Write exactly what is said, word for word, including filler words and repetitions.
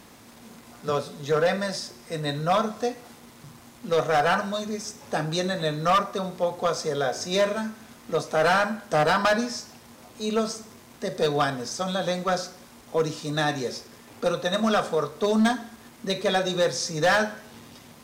los yoremes en el norte, los rarámuris también en el norte, un poco hacia la sierra, los tarán, tarámaris y los tepehuanes, son las lenguas originarias. Pero tenemos la fortuna de que la diversidad